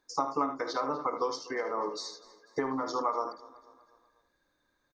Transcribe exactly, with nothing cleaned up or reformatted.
Està flanquejada per dos rierols, té una zona de